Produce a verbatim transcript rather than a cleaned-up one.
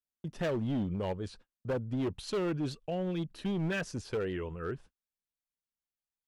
I tell you, novice, that the absurd is only too necessary on earth.